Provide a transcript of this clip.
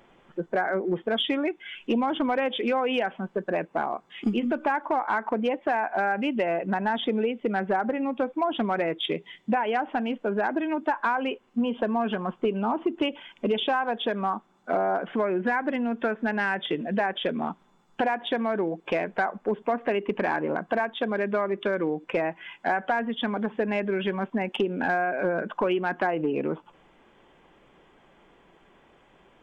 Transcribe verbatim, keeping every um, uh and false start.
ustrašili i možemo reći jo i ja sam se prepao. Mm-hmm. Isto tako ako djeca uh, vide na našim licima zabrinutost, možemo reći da ja sam isto zabrinuta, ali mi se možemo s tim nositi, rješavat ćemo uh, svoju zabrinutost na način da ćemo prat ćemo ruke, pa uspostaviti pravila, prat ćemo redovito ruke, pazit ćemo da se ne družimo s nekim uh, tko ima taj virus.